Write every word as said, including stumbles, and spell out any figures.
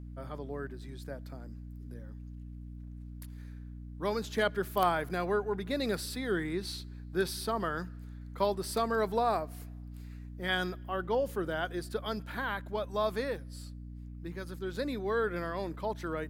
uh, how the Lord has used that time there. Romans chapter five. Now, we're, we're beginning a series this summer called the Summer of Love. And our goal for that is to unpack what love is. Because if there's any word in our own culture right